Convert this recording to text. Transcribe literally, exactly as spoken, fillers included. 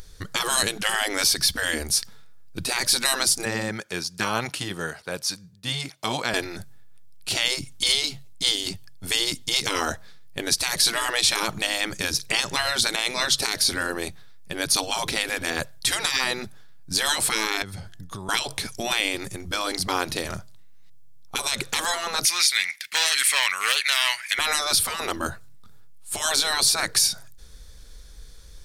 ever enduring this experience. The taxidermist's name is Don Keever. That's D O N K E E V E R. And his taxidermy shop name is Antlers and Anglers Taxidermy. And it's located at two nine zero five Grelk Lane in Billings, Montana. I'd like everyone that's listening to pull out your phone right now and enter this phone number, four oh six,